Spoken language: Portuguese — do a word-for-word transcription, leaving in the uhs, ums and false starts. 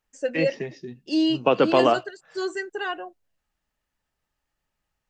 saber. Sim, sim, sim. E, Bota e para as lá. outras pessoas entraram.